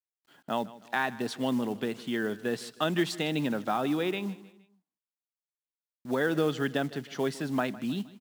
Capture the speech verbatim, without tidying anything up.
I'll add this one little bit here of this understanding and evaluating where those redemptive choices might be